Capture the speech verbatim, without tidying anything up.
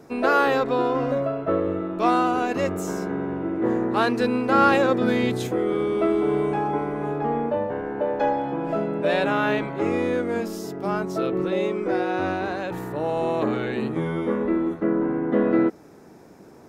Undeniable, but it's undeniably true that I'm irresponsibly mad for you.